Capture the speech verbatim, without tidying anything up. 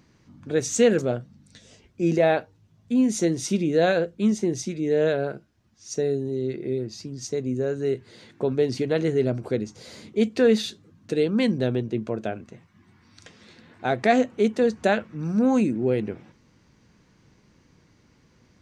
reserva y la insensibilidad, insensibilidad eh, sinceridad de, convencionales de las mujeres. Esto es tremendamente importante. Acá esto está muy bueno.